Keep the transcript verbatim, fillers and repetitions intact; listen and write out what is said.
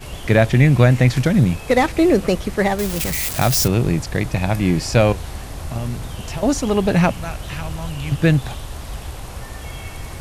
Good afternoon, Gwen. Thanks for joining me. Good afternoon. Thank you for having me here. Absolutely. It's great to have you. So um, tell us a little bit how, about how long you've been